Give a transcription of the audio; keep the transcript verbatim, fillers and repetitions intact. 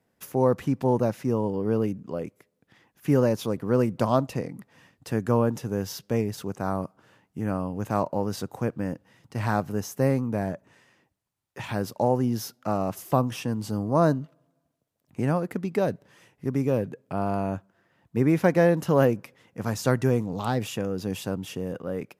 for people that feel really like feel that it's like really daunting to go into this space without, you know, without all this equipment, to have this thing that has all these uh, functions in one, you know, it could be good. It could be good. Uh, maybe if I get into like, if I start doing live shows or some shit, like